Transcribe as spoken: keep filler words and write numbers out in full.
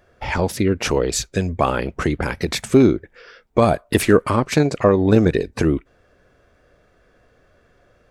healthier choice than buying prepackaged food. But if your options are limited through